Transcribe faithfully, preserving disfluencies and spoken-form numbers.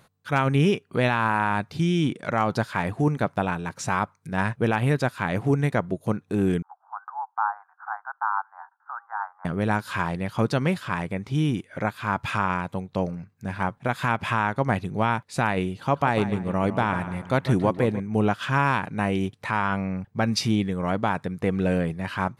คราวนี้เวลาที่เราจะขายหุ้นกับตลาดหลักทรัพย์นะเวลาที่เราจะขายหุ้นให้กับบุคคลอื่นบุคคลทั่วไปหรือใครก็ตามเนี่ยส่วนใหญ่เนี่ยเวลาขายเนี่ยเขาจะไม่ขายกันที่ราคาพาตรงๆนะครับราคาพาก็หมายถึงว่าใส่เข้าไปหนึ่งร้อยบาทเนี่ยก็ถือว่าเป็นมูลค่าในทางบัญชีหนึ่งร้อยบาทเต็มๆเลยนะครับ